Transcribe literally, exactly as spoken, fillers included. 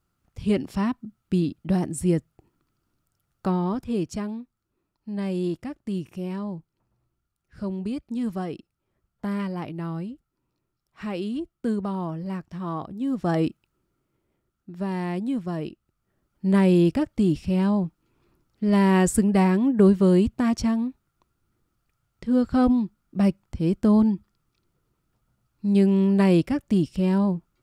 thiện pháp bị đoạn diệt. Có thể chăng? Này các tỳ kheo, không biết như vậy, ta lại nói, hãy từ bỏ lạc thọ như vậy. Và như vậy, này các tỳ kheo, là xứng đáng đối với ta chăng? Thưa không, bạch Thế Tôn. Nhưng này các tỳ kheo,